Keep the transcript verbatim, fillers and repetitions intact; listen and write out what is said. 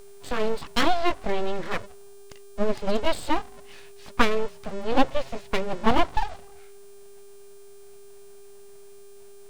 Change I am bringing home, whose leadership spans community sustainability,